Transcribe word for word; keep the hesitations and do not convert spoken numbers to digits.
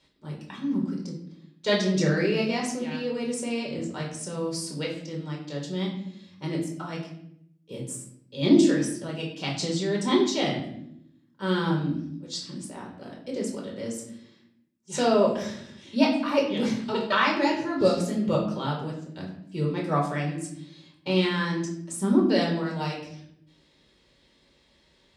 like, I don't know, quick to judge and jury, I guess, would Yeah. be a way to say it, is, like, so swift in, like, judgment, and it's, like, it's interest like, it catches your attention, um, which is kinda sad, but it is what it is. Yeah. So, yeah, I Yeah. oh, I read her books in book club with a few of my girlfriends, and some of them were, like